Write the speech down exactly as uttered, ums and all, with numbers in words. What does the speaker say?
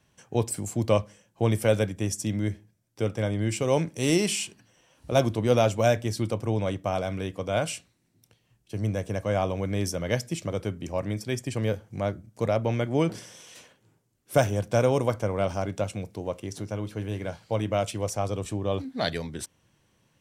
ott fut a Holmi Felderítés című történelmi műsorom, és a legutóbbi adásban elkészült a Prónai Pál emlékadás, úgyhogy mindenkinek ajánlom, hogy nézze meg ezt is, meg a többi harminc részt is, ami már korábban megvolt. Fehér terror vagy terror elhárítás mottóval készült el, úgyhogy végre Pali bácsival, Százados úrral. Nagyon biztos.